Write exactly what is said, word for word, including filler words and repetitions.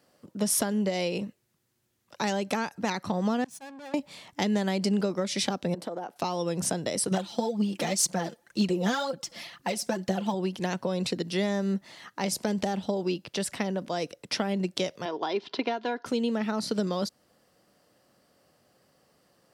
the Sunday, I like got back home on a Sunday, and then I didn't go grocery shopping until that following Sunday. So that whole week I spent eating out. I spent that whole week not going to the gym. I spent that whole week just kind of like trying to get my life together, cleaning my house for the most